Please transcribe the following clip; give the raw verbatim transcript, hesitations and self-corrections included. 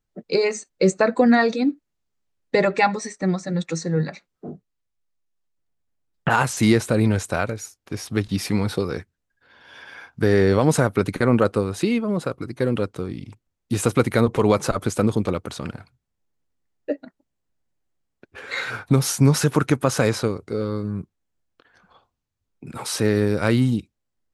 es estar con alguien, pero que ambos estemos en nuestro celular. Ah, sí, estar y no estar. Es, es bellísimo eso de, de vamos a platicar un rato. Sí, vamos a platicar un rato y, y estás platicando por WhatsApp estando junto a la persona. No, s- no sé por qué pasa eso. um, no sé, hay.